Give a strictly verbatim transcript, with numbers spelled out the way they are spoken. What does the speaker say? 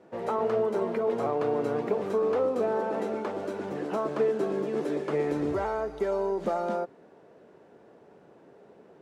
I wanna go, I wanna go for a ride. Hop in the music and rock your body.